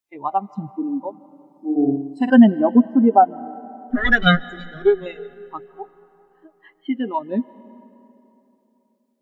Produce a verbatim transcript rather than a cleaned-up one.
와당창 보는 거, 뭐 최근에는 여고추리반 겨울에 나왔던 여름에 봤고 시즌 원을